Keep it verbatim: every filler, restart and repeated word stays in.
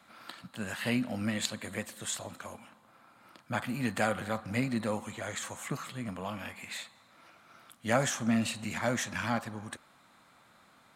dat er geen onmenselijke wetten tot stand komen. Maak in ieder duidelijk dat mededogen juist voor vluchtelingen belangrijk is. Juist voor mensen die huis en haard hebben moeten